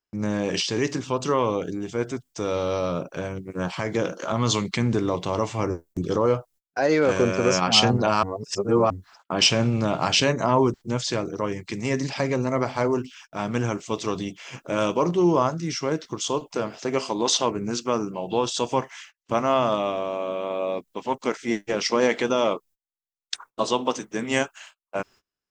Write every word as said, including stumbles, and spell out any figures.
أنا اشتريت الفترة اللي فاتت آه، آه، حاجة أمازون كندل لو تعرفها للقراية. ايوه، كنت آه، بسمع عشان عنها. أعود عشان عشان أعود نفسي على القراية. يمكن هي دي الحاجة اللي أنا بحاول أعملها الفترة دي. آه، برضو عندي شوية كورسات محتاج أخلصها بالنسبة لموضوع السفر. فأنا آه، بفكر فيها شوية كده، أظبط الدنيا